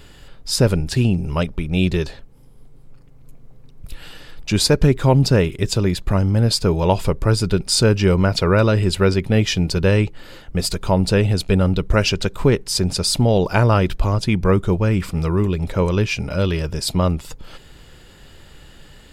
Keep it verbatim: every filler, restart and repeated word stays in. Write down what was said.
seventeen might be needed. Giuseppe Conte, Italy's Prime Minister, will offer President Sergio Mattarella his resignation today. Mister Conte has been under pressure to quit since a small allied party broke away from the ruling coalition earlier this month.